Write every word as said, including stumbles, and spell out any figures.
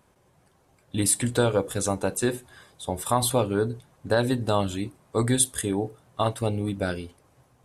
Les sculpteurs représentatifs sont François Rude, David d'Angers, Auguste Préault, Antoine-Louis Barye.